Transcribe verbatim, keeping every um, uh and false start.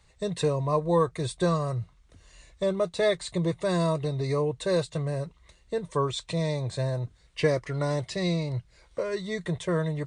until my work is done. And my text can be found in the Old Testament in First Kings and chapter nineteen. Uh, you can turn in your